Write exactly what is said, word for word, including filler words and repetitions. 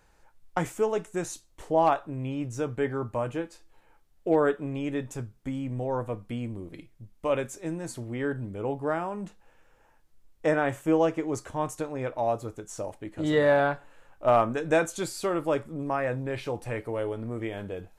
I feel like this plot needs a bigger budget, or it needed to be more of a B movie. But it's in this weird middle ground, and I feel like it was constantly at odds with itself because yeah. of that. Um, th- that's just sort of like my initial takeaway when the movie ended.